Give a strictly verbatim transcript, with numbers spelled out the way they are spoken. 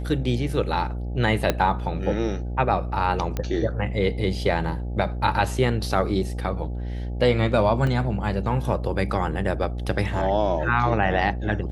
คือดีที่สุดละในสายตาของอืผมมถ้าแบบอ่าลองโอเคเปรียบเทียบในเอเอเชียนะแบบอาอาเซียนเซาท์อีสครับผมแต่ยังไงแบบว่าวันนี้ผมอาจจะต้องขอตัวไปก่อนแล้วเดี๋ยวแบบจะไปอ๋อหาโอเคข้าวอะไรแล้วครับแล้วเดี๋ยว